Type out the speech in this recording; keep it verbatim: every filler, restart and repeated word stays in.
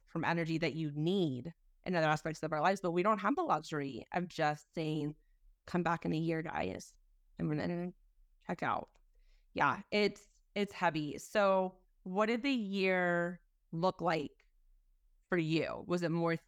from energy that you need in other aspects of our lives, but we don't have the luxury of just saying, come back in a year, guys, and we're going to check out. Yeah, it's, it's heavy. So what did the year look like for you? Was it more